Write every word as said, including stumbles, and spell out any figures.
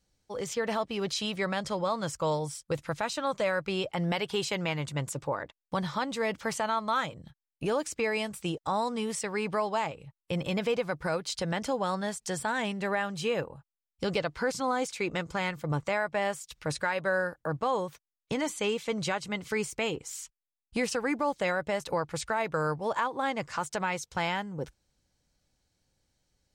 is here to help you achieve your mental wellness goals with professional therapy and medication management support. one hundred percent online. You'll experience the all-new Cerebral Way, an innovative approach to mental wellness designed around you. You'll get a personalized treatment plan from a therapist, prescriber, or both in a safe and judgment-free space. Your Cerebral therapist or prescriber will outline a customized plan with